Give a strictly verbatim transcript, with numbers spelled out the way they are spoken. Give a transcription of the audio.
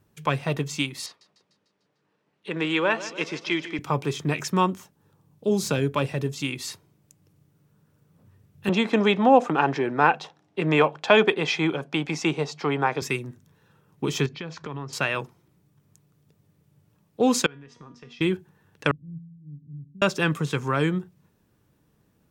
by Head of Zeus. In the U S, it is due to be published next month, also by Head of Zeus. And you can read more from Andrew and Matt in the October issue of B B C History magazine, which has just gone on sale. Also in this month's issue, there are the First Emperors of Rome,